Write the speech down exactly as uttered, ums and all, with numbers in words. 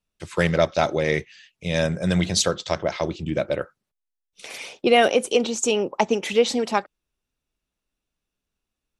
to frame it up that way. And, and then we can start to talk about how we can do that better. You know, it's interesting. I think traditionally we talk